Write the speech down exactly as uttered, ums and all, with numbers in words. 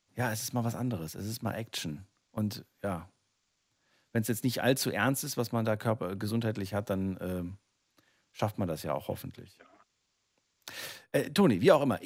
ja, es ist mal was anderes. Es ist mal Action. Und ja, wenn es jetzt nicht allzu ernst ist, was man da körper gesundheitlich hat, dann ähm, schafft man das ja auch hoffentlich. Äh, Toni, wie auch immer,